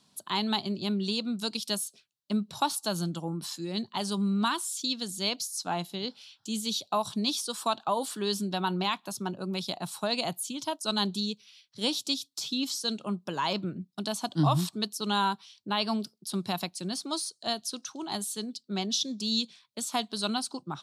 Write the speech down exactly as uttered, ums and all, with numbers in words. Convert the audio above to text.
einmal in ihrem Leben wirklich das Imposter-Syndrom fühlen, also massive Selbstzweifel, die sich auch nicht sofort auflösen, wenn man merkt, dass man irgendwelche Erfolge erzielt hat, sondern die richtig tief sind und bleiben. Und das hat mhm. oft mit so einer Neigung zum Perfektionismus äh, zu tun. Also es sind Menschen, die es halt besonders gut machen.